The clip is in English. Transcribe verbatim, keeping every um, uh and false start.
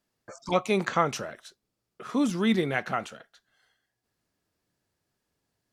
Fucking contract. Who's reading that contract?